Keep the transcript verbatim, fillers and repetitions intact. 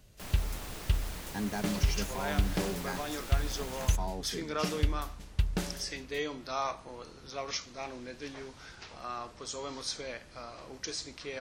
اندر مشرفان dovranno u svim gradovima sa idejom da završimo dana u nedelju pozovemo sve učesnike